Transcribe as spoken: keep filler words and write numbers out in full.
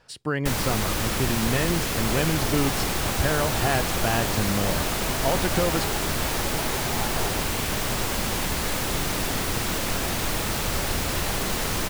spring and summer, including men's and women's boots, apparel, hats, bags, and more. All Tecovas